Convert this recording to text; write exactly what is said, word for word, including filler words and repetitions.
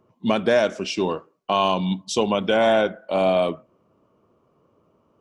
My dad, for sure. Um, so my dad, uh,